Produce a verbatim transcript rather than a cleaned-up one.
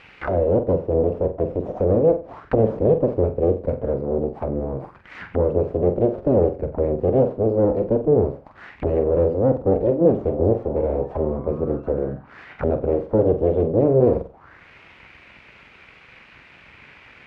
А это семьдесят тысяч человек пришли посмотреть, как разводится мост. Можно себе представить, какой интерес вызвал этот мост. На его разводку и в наши дни собирается много зрителей. Она происходит ежедневно.